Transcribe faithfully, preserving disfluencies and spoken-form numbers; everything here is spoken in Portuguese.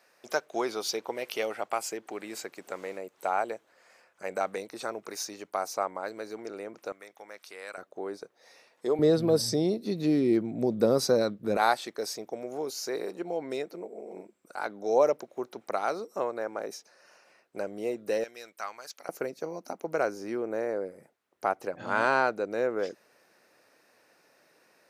Muita coisa, eu sei como é que é, eu já passei por isso aqui também na Itália. Ainda bem que já não preciso de passar mais, mas eu me lembro também como é que era a coisa. Eu mesmo assim, de, de mudança drástica, assim como você, de momento, não, agora, por curto prazo, não, né? Mas na minha ideia mental, mais pra frente, é voltar pro Brasil, né? Pátria amada, né, velho?